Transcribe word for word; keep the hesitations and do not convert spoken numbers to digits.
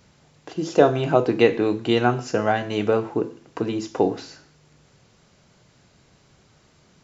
please tell me how to get to Geylang Serai Neighbourhood Police Post